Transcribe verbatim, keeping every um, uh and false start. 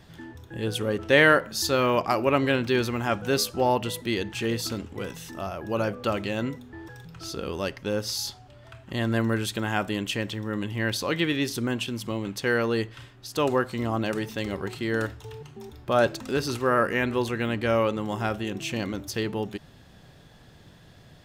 is right there. So I, what I'm gonna do is I'm gonna have this wall just be adjacent with uh, what I've dug in, so like this, and then we're just gonna have the enchanting room in here. So I'll give you these dimensions momentarily. Still working on everything over here, but this is where our anvils are gonna go, and then we'll have the enchantment table be